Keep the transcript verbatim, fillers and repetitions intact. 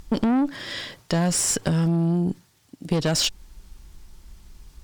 dass ähm, wir das